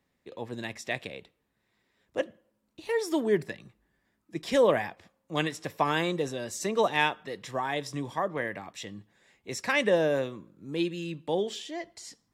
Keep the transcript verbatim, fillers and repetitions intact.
over the next decade. But here's the weird thing. The killer app, when it's defined as a single app that drives new hardware adoption, is kind of maybe bullshit.